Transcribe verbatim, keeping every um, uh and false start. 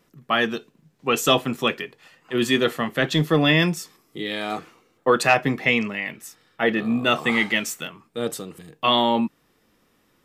by the was self-inflicted. It was either from fetching for lands, yeah, or tapping pain lands. I did uh, nothing against them. That's unfair. Um,